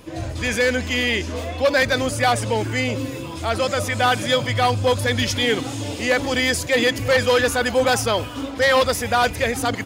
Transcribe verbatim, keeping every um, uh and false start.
dizendo que quando a gente anunciasse Bonfim, as outras cidades iam ficar um pouco sem destino. E é por isso que a gente fez hoje essa divulgação. Tem outras cidades que a gente sabe que